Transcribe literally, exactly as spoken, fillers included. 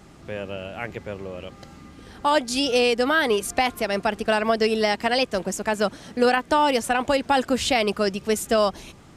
per, anche per loro. Oggi e domani Spezia, ma in particolar modo il Canaletto, in questo caso l'Oratorio, sarà un po' il palcoscenico di questo